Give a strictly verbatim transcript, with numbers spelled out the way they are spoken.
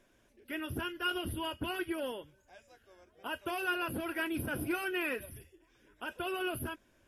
que nos han dado su apoyo, a todas las organizaciones, a todos los